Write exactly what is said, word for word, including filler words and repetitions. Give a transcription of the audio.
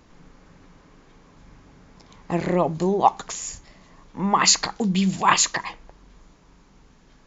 roblox машка убивашка